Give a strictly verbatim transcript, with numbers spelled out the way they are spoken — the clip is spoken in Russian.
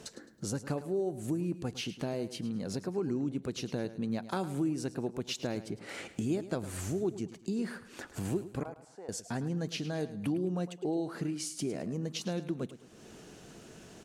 За кого вы почитаете меня, за кого люди почитают меня, а вы за кого почитаете. И это вводит их в процесс. Они начинают думать о Христе, они начинают думать: